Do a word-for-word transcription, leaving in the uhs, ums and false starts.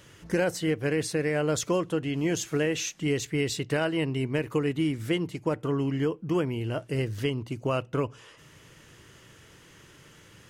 Grazie per essere all'ascolto di News Flash di S B S Italian di mercoledì ventiquattro luglio duemilaventiquattro.